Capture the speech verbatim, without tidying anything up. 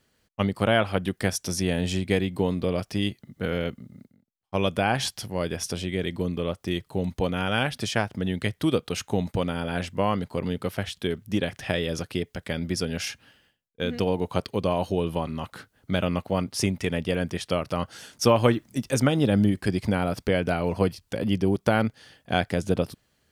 amikor elhagyjuk ezt az ilyen zsigeri gondolati ö, haladást, vagy ezt a zsigeri gondolati komponálást, és átmegyünk egy tudatos komponálásba, amikor mondjuk a festő direkt helyez a képeken bizonyos ö, mm. dolgokat oda, ahol vannak, mert annak van szintén egy jelentéstartalma. Szóval, hogy ez mennyire működik nálad például, hogy te egy idő után elkezded a